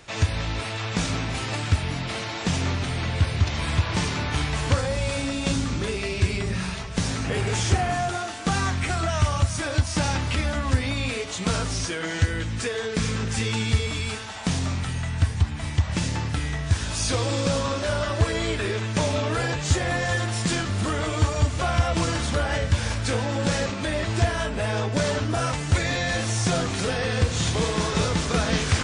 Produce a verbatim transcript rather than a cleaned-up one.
Certainty. So long I waited for a chance to prove I was right. Don't let me down now when my fists are clenched for the fight.